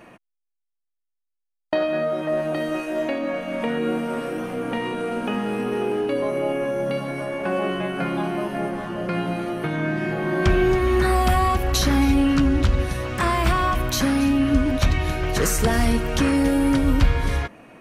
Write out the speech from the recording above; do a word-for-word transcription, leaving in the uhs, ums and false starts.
Just like you,